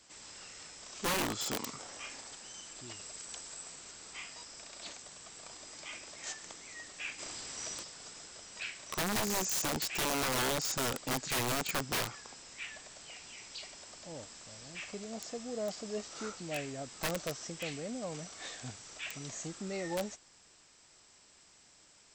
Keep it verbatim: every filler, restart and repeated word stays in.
loathsome. Como você se sente tendo uma lança entre a gente e o barco? Oh, eu não queria uma segurança desse tipo, mas tanto assim também não, né? Me sinto meio